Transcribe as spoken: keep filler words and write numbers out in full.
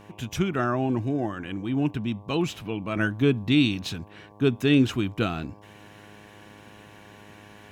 to toot our own horn, and we want to be boastful about our good deeds and good things we've done.